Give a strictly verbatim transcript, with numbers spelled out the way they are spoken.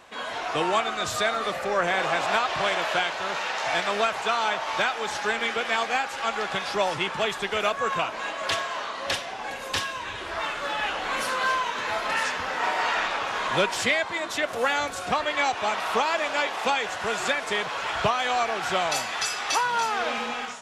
The one in the center of the forehead has not played a factor. And the left eye, that was streaming, but now that's under control. He placed a good uppercut. The championship rounds coming up on Friday Night Fights, presented by AutoZone.